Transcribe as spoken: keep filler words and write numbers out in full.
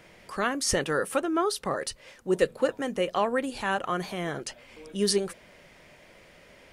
crime center for the most part with equipment they already had on hand, using